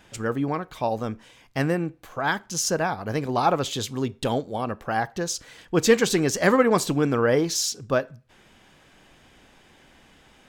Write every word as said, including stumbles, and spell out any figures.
whatever you want to call them, and then practice it out. I think a lot of us just really don't want to practice. What's interesting is everybody wants to win the race, but